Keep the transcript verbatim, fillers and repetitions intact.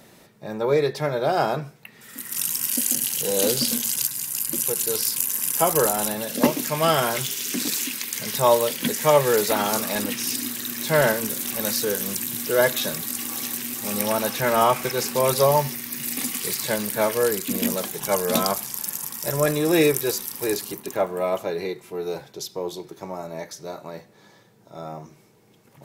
And the way to turn it on is put this cover on, and it won't come on until the, the cover is on and it's turned in a certain direction. When you want to turn off the disposal, just turn the cover. You can even lift the cover off. And when you leave, just please keep the cover off. I'd hate for the disposal to come on accidentally. Um,